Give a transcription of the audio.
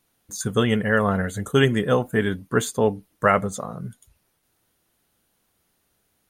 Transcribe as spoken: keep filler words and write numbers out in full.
civilian airliners, including the ill-fated Bristol Brabazon.